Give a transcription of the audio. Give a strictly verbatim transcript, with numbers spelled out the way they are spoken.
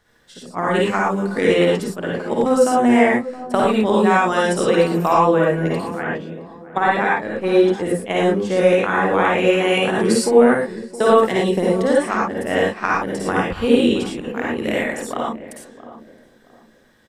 Just already have one created, just put a couple posts on there, tell people you have one so they can follow it and they can find you. My backup page is M J I Y A N A underscore, so if anything does happen to happen to my page, you can find me there as well.